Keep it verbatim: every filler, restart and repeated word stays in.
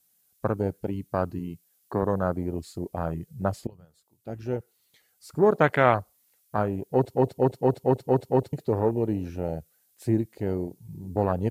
prvé prípady koronavírusu aj na Slovensku. Takže skôr taká aj od, od, od, od, od, od, od, od, kto hovorí, že cirkev bola